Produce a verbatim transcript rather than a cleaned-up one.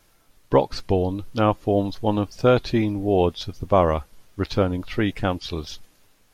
Broxbourne now forms one of thirteen wards of the borough, returning three councillors.